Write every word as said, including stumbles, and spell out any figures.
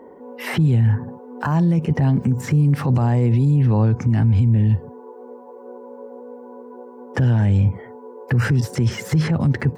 vier. Alle Gedanken ziehen vorbei wie Wolken am Himmel. drei. Du fühlst dich sicher und geborgen.